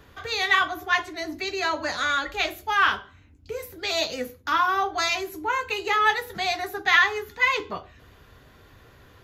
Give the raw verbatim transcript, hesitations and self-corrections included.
And I was watching this video with um K-Swap. This man is always working, y'all. This man is about his paper.